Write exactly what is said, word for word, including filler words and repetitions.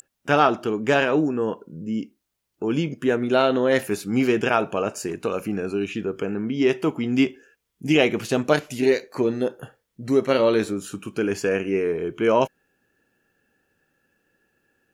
Tra l'altro gara uno di Olimpia Milano Efes mi vedrà al palazzetto, alla fine sono riuscito a prendere un biglietto, quindi direi che possiamo partire con due parole su, su tutte le serie playoff.